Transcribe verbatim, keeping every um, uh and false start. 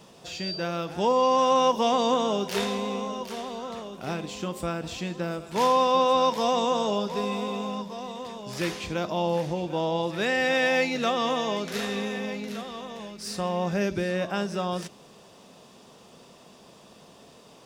فوقادی عرش و فرشیده فوقادی ذکر آه و ویلادی صاحب عزاز